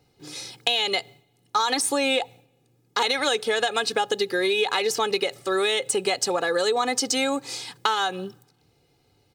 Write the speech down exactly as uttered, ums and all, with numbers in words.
And honestly, I didn't really care that much about the degree. I just wanted to get through it to get to what I really wanted to do. Um,